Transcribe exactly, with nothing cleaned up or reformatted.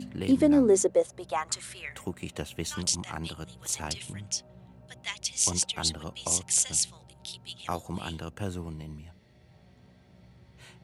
Even Elizabeth began to fear. Trug ich das Wissen um andere Zeiten und andere Orte, auch um andere Personen in mir.